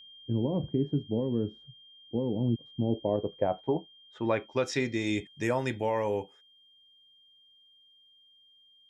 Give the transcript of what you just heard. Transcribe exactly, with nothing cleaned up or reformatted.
In a lot of cases, borrowers borrow only a small part of capital. So like, let's say they, they only borrow